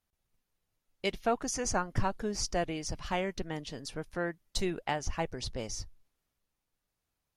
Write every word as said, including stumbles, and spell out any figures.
It focuses on Kaku's studies of higher dimensions referred to as hyperspace.